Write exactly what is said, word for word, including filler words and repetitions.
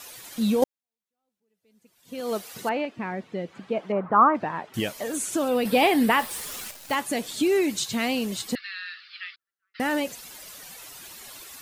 your job would have been to kill a player character to get their die back. Yep. So again, that's that's a huge change to the, you know, dynamics.